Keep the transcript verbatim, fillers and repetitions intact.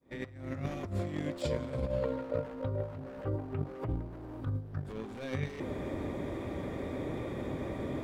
They are our future. Will they